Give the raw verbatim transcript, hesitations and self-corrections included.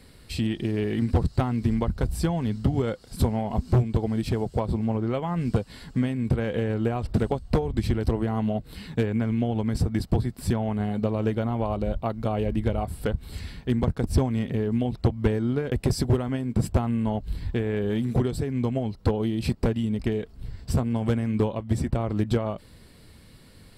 eh, importanti imbarcazioni, due sono appunto, come dicevo, qua sul molo di Levante, mentre eh, le altre quattordici le troviamo eh, nel molo messo a disposizione dalla Lega Navale a Gaia di Garaffe. Imbarcazioni eh, molto belle e che sicuramente stanno eh, incuriosendo molto i cittadini che stanno venendo a visitarli già